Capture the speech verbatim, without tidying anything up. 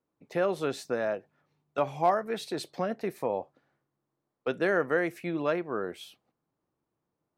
tells us that the harvest is plentiful, but there are very few laborers.